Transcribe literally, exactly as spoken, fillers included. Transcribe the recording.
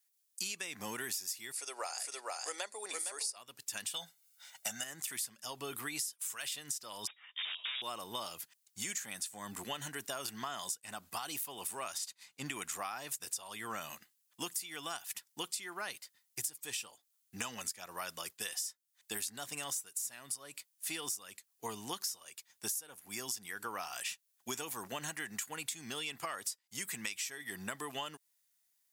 eBay Motors is here for the ride. For the ride. Remember when you Remember first saw the potential? And then through some elbow grease, fresh installs, a lot of love, you transformed one hundred thousand miles and a body full of rust into a drive that's all your own. Look to your left. Look to your right. It's official. No one's got a ride like this. There's nothing else that sounds like, feels like, or looks like the set of wheels in your garage. With over one hundred twenty-two million parts, you can make sure your number one